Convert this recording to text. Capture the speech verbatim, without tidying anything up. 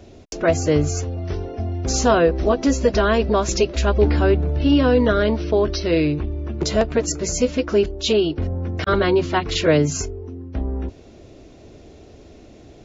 expresses. So, what does the diagnostic trouble code P zero nine four two interpret specifically for Jeep car manufacturers?